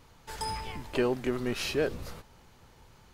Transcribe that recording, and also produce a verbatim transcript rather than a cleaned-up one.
Guild giving me shit.